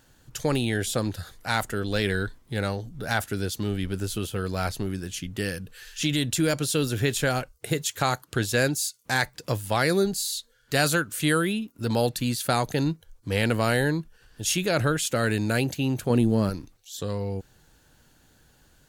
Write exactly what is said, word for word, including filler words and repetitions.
twenty years some after later, you know, after this movie, but this was her last movie that she did. She did two episodes of Hitchcock, Hitchcock Presents Act of Violence, Desert Fury, The Maltese Falcon, Man of Iron, and she got her start in nineteen twenty-one. So